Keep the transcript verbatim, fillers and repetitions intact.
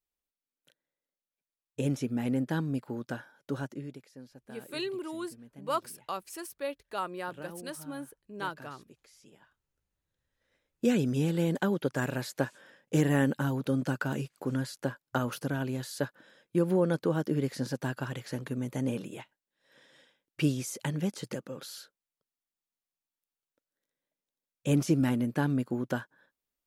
Ensimmäinen tammikuuta ये film रोज box office पेट कामयाब गचनस मंज नाकाम. Jäi mieleen autotarrasta erään auton takaikkunasta Australiassa jo vuonna tuhatyhdeksänsataakahdeksankymmentäneljä. Peas and Vegetables. Ensimmäinen tammikuuta